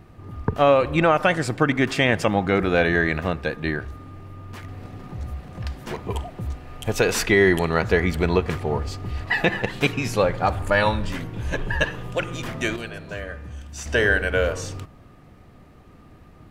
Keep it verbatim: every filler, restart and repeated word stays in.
Uh, you know, I think there's a pretty good chance I'm gonna go to that area and hunt that deer. Whoa. That's that scary one right there. He's been looking for us. He's like, I found you. What are you doing in there staring at us?